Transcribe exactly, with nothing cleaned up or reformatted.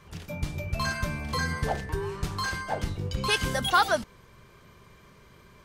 Pick the Papa